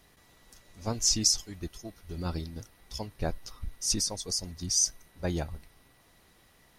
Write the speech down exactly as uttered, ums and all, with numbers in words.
vingt-six rue des Troupes de Marine, trente-quatre, six cent soixante-dix, Baillargues